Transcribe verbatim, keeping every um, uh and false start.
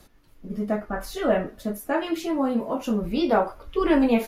"Gdy tak patrzyłem, przedstawił się moim oczom widok, który mnie